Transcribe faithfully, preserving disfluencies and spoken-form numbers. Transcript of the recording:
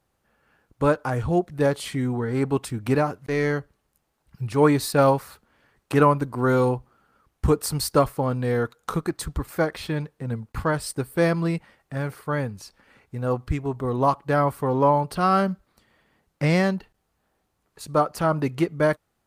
But I hope that you were able to get out there, enjoy yourself, get on the grill, put some stuff on there, cook it to perfection, and impress the family and friends. You know, people were locked down for a long time, and it's about time to get back